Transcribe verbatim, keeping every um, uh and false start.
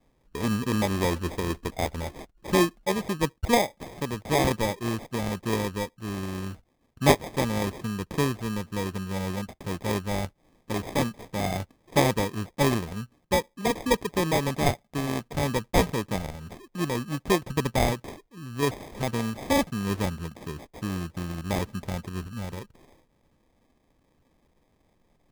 in, in many ways the series protagonist. So, obviously the plot for the driver is the idea that the next generation, the children of Logan Roy, want to take over. They sense their father is ailing. But let's look at for a moment at the kind of battleground. You know, you talked a bit about this having certain resemblances to the life and times of Rhythm Headache.